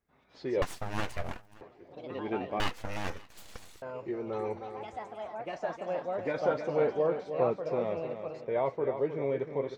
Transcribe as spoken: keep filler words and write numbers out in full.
See ya. We didn't buy it. No. Even though I guess that's the way it works. I guess that's the way it works, but uh, they offered originally to put us